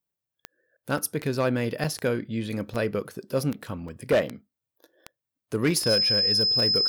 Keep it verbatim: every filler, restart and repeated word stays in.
That's because I made Esco using a playbook that doesn't come with the game. The Researcher is a playbook